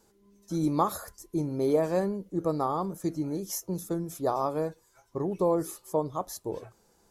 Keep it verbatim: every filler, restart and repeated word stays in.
Die Macht in Mähren übernahm für die nächsten fünf Jahre Rudolf von Habsburg.